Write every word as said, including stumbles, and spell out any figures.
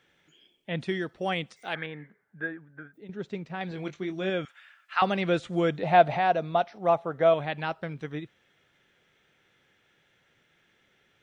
And to your point, I mean, the, the interesting times in which we live, how many of us would have had a much rougher go had not been to be